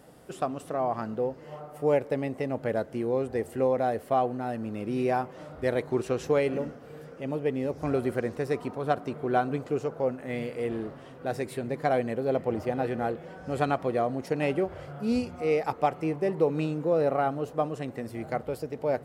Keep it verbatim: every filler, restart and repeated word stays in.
Estamos trabajando fuertemente en operativos de flora, de fauna, de minería, de recursos suelo. Hemos venido con los diferentes equipos articulando, incluso con eh, el, la sección de carabineros de la Policía Nacional, nos han apoyado mucho en ello y eh, a partir del domingo de Ramos vamos a intensificar todo este tipo de actividades.